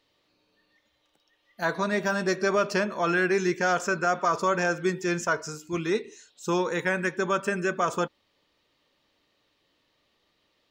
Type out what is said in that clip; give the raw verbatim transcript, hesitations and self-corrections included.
এখন এখানে দেখতে পাচ্ছেন অলরেডি লেখা আছে the password has been change successfully. So এখানে দেখতে পাচ্ছেন যে পাসওয়ার্ড